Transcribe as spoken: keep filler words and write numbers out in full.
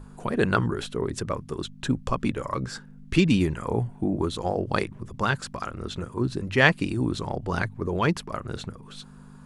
Quite a number of stories about those two puppy dogs. Petey, you know, who was all white with a black spot on his nose, and Jackie, who was all black with a white spot on his nose.